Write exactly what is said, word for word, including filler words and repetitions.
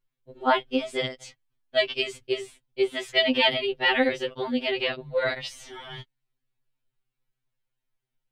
What is it? Like, is, is, is this gonna get any better, or is it only gonna get worse?